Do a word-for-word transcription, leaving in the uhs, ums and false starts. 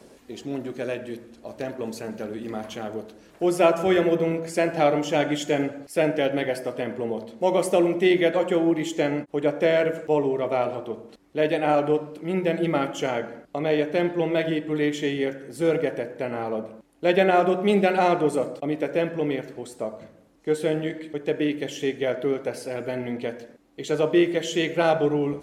és mondjuk el együtt a templom szentelő imádságot. Hozzád folyamodunk, Szent Háromság Isten, szenteld meg ezt a templomot. Magasztalunk téged, Atya Úristen, hogy a terv valóra válhatott. Legyen áldott minden imádság, amely a templom megépüléséért zörgetett te nálad. Legyen áldott minden áldozat, amit a templomért hoztak. Köszönjük, hogy te békességgel töltesz el bennünket, és ez a békesség ráborul